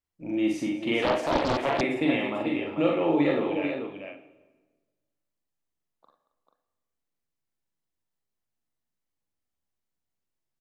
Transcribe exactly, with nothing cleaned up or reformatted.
Ni siquiera saca que tiene María. No lo voy a lograr.